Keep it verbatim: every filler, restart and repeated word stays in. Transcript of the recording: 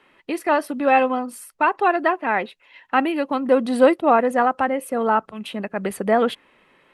Isso que ela subiu era umas quatro horas da tarde. Amiga, quando deu dezoito horas, ela apareceu lá, a pontinha da cabeça dela.